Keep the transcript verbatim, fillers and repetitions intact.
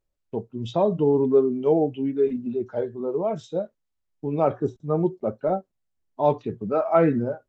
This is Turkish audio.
toplumsal doğruların ne olduğuyla ilgili kaygıları varsa bunun arkasında mutlaka altyapıda aynı